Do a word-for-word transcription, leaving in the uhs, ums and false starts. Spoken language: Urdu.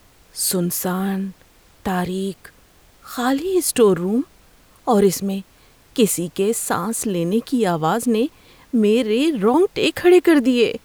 سنسان، تاریک، خالی اسٹور روم اور اس میں کسی کے سانس لینے کی آواز نے میرے رونگٹے کھڑے کر دیے۔